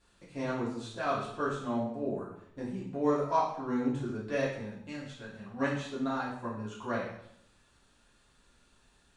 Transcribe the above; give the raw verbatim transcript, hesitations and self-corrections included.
Cam was the stoutest person on board, and he bore the octoroon to the deck in an instant and wrenched the knife from his grasp.